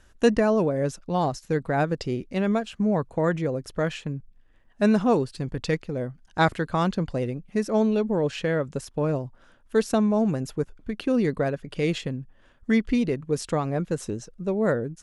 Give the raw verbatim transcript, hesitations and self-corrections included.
The Delawares lost their gravity in a much more cordial expression, and the host in particular, after contemplating his own liberal share of the spoil for some moments with peculiar gratification, repeated with strong emphasis the words,